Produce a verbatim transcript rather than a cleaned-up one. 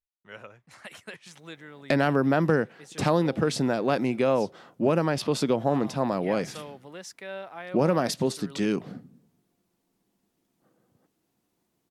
Really? Like, there's literally. And I remember telling the person that let me go, "What am I supposed to go home and tell my yeah, wife? So Villisca, Iowa, what am I supposed to do?"